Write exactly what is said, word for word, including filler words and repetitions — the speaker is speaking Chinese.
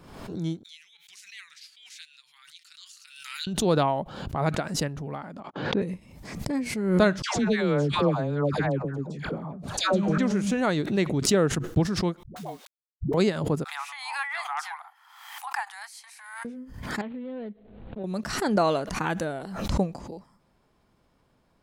你你如果不是那样的出身的话，你可能很难做到把它展现出来的。对，但是但是这个说法有点太正确了，他就是身上有那股劲儿，是不是说表演或怎么样？是一个韧劲儿。我感觉其实还是因为我们看到了他的痛苦。